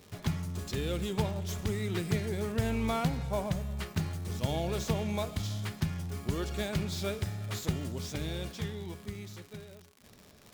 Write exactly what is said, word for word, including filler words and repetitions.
Tell you what's really here in my heart. There's only so much words can say, so I sent you a piece of this.